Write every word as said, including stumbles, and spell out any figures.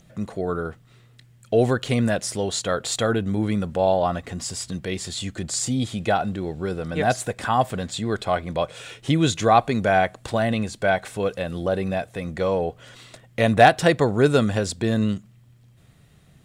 second quarter, overcame that slow start, started moving the ball on a consistent basis. You could see he got into a rhythm, and yes. that's the confidence you were talking about. He was dropping back, planting his back foot, and letting that thing go. And that type of rhythm has been